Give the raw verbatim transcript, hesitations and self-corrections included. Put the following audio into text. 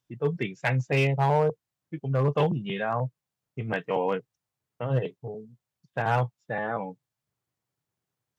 Chỉ tốn tiền xăng xe thôi, chứ cũng đâu có tốn gì nhiều đâu. Nhưng mà trời ơi, nói thiệt luôn sao, sao?